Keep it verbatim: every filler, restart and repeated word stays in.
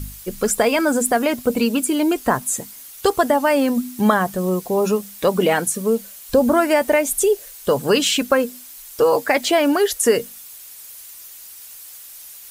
и постоянно заставляют потребителя метаться, то подавая им матовую кожу, то глянцевую, то брови отрасти, то выщипай, то качай мышцы.